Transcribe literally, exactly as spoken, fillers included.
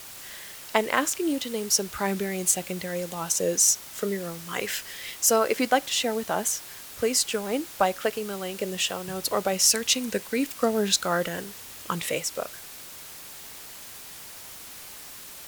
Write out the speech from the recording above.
and asking you to name some primary and secondary losses from your own life. So if you'd like to share with us, please join by clicking the link in the show notes or by searching the Grief Growers Garden on Facebook.